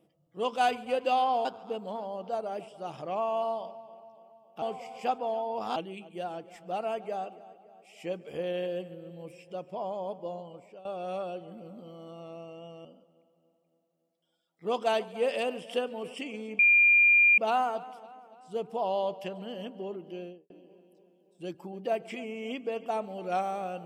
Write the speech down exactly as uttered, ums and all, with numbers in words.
رقیه داد به مادرش زهرا، شباهت علی اکبر اگر شبه مصطفی باشد. رقیه ارث مصیبت ز فاطمه برده، ز کودکی به غم و رنج